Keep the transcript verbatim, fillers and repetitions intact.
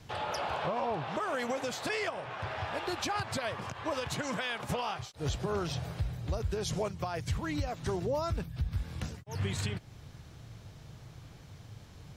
Oh, Murray with a steal. And DeJounte with a two-hand flush. The Spurs led this one by three after one. Both these teams